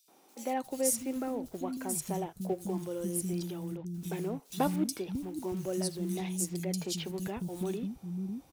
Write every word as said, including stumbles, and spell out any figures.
ddala ku beesimbawo ku bwa kansala ku ggombolola ez'enjawulo. Bano bavudde mu ggombolola zonna ezigatta ekibuga omuli